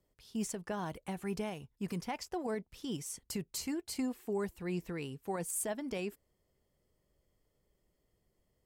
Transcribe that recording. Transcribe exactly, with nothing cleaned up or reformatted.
peace of God every day. You can text the word peace to two two four three three for a seven-day